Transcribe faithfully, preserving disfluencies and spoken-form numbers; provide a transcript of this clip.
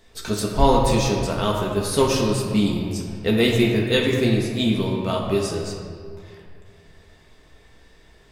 It's because the politicians are out there, they're socialist beings, and they think that everything is evil about business.